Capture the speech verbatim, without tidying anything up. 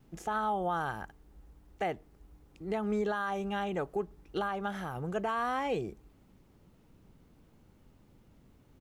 เศร้าอ่ะแต่ยังมีไลน์ไงเดี๋ยวกูไลน์มาหามึงก็ได้